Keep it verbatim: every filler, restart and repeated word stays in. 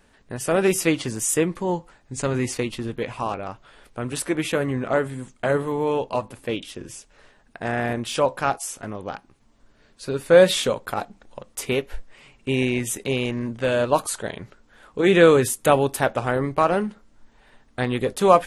Now some of these features are simple and some of these features are a bit harder, but I'm just going to be showing you an over overall of the features and shortcuts and all that. So the first shortcut or tip is in the lock screen. All you do is double tap the home button and you get two op